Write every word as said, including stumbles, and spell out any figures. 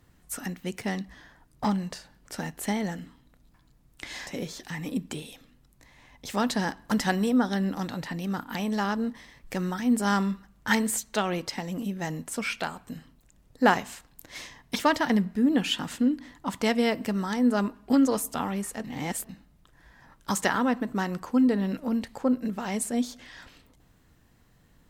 zu entwickeln und zu erzählen, hatte ich eine Idee. Ich wollte Unternehmerinnen und Unternehmer einladen, gemeinsam ein Storytelling-Event zu starten. Live. Ich wollte eine Bühne schaffen, auf der wir gemeinsam unsere Stories erzählen. Aus der Arbeit mit meinen Kundinnen und Kunden weiß ich,